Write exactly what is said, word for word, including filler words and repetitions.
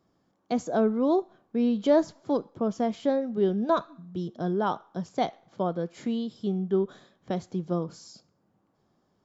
as a rule religious foot procession will not be allowed except for the three Hindu festivals